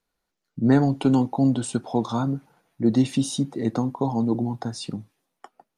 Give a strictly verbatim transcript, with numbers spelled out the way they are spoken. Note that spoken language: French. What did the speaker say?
Même en tenant compte de ce programme, le déficit est encore en augmentation.